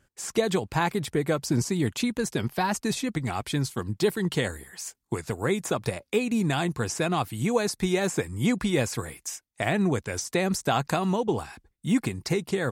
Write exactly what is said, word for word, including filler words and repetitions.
Schedule package pickups and see your cheapest and fastest shipping options from different carriers, with rates up to eighty-nine percent off U S P S and U P S rates. And with the Stamps dot com mobile app, you can take care of